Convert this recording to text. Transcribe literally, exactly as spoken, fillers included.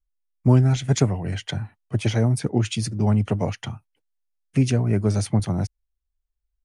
Młynarz wyczuwał jeszcze pocieszający uścisk dłoni proboszcza. Widział jego zasmucone